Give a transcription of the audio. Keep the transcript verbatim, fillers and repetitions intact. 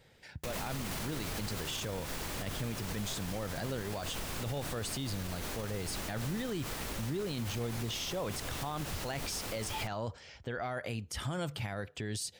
But I'm really into the show, and I can't wait to binge some more of it. I literally watched the whole first season in like four days. I really, really enjoyed this show. It's complex as hell. There are a ton of characters.